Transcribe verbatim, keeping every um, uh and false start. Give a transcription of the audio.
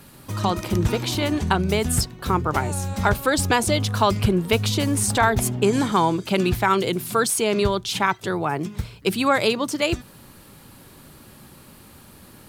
called Conviction Amidst Compromise. Our first message, called Conviction Starts in the Home, can be found in First Samuel chapter one. If you are able today,